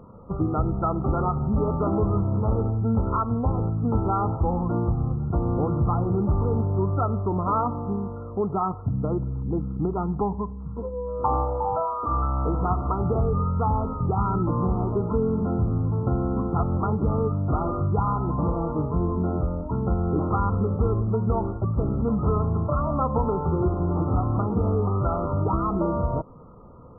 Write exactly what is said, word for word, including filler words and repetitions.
die langsam therapierten und schmelzen am nächsten Glas Born. Und weinend springst du dann zum Hafen und darfst selbst nicht mit an Bord. Ich hab mein Geld seit Jahren nicht mehr gesehen. Ich hab mein Geld seit Jahren nicht mehr gesehen. Ich frag mich wirklich noch, erkennen wird, einmal vor mir stehen. Ich hab mein Geld seit Jahren nicht mehr.